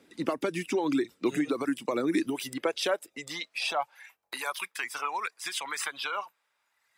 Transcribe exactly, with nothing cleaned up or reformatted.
il parle pas du tout anglais. Donc, mmh. lui, il doit pas du tout parler anglais. Donc, il dit pas chat, il dit chat. Et il y a un truc très, très drôle, c'est sur Messenger.